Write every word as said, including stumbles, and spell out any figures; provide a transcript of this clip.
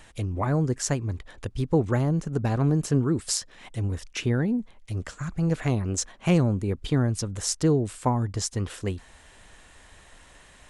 In wild excitement, the people ran to the battlements and roofs, and with cheering and clapping of hands hailed the appearance of the still far distant fleet.